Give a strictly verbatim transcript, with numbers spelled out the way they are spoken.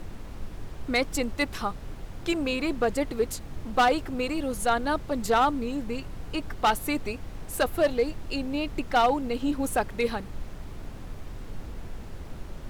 ਮੈਂ ਚਿੰਤਤ ਹਾਂ ਕੀ ਮੇਰੇ ਬਜਟ ਵਿੱਚ ਬਾਈਕ ਮੇਰੇ ਰੋਜ਼ਾਨਾ ਪੰਜਾਹ ਮੀਲ ਦੇ ਇੱਕ ਪਾਸੇ 'ਤੇ ਸਫ਼ਰ ਲਈ ਇੰਨੇ ਟਿਕਾਊ ਨਹੀਂ ਹੋ ਸਕਦੇ ਹਨ।